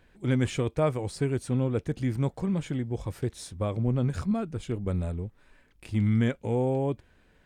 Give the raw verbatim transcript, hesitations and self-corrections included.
ולמשרתיו ועושה רצונו לתת לבנו כל מה שליבו חפץ בארמון הנחמד אשר בנה לו, כי מאוד